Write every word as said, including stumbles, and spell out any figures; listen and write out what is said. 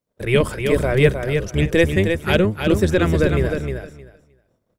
Rioja, Tierra Abierta, dos mil trece, Aro, Luces de la Modernidad.